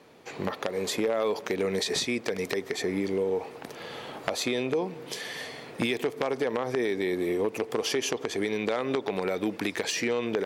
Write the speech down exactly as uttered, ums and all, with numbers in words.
más carenciados que lo necesitan y que hay que seguirlo haciendo. Y esto es parte además de, de, de otros procesos que se vienen dando, como la duplicación de